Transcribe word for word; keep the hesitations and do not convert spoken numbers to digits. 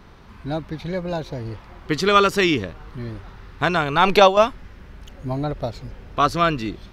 ना पिछले वाला सही है। पिछले वाला सही है है ना। नाम क्या हुआ? मंगल पासवान। पासवान जी।